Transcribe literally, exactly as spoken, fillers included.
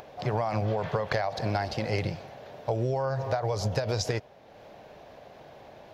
Iran war broke out in nineteen eighty, a war that was devastating.